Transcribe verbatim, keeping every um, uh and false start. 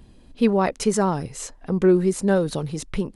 He wiped his eyes and blew his nose on his pink